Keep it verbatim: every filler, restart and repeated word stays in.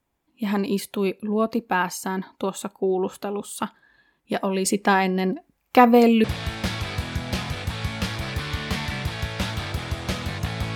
ja hän istui luotipäässään tuossa kuulustelussa ja oli sitä ennen kävellyt